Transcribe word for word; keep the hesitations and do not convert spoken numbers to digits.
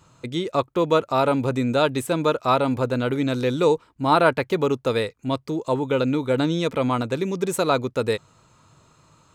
ಗಿ ಅಕ್ಟೋಬರ್ ಆರಂಭದಿಂದ ಡಿಸೆಂಬರ್ ಆರಂಭದ ನಡುವಿನಲ್ಲೆಲ್ಲೋ ಮಾರಾಟಕ್ಕೆ ಬರುತ್ತವೆ ಮತ್ತು ಅವುಗಳನ್ನು ಗಣನೀಯ ಪ್ರಮಾಣದಲ್ಲಿ ಮುದ್ರಿಸಲಾಗುತ್ತದೆ.